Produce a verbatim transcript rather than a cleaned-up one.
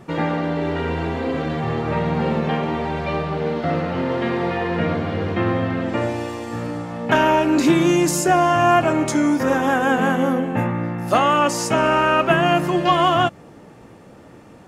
And he said unto them, the Sabbath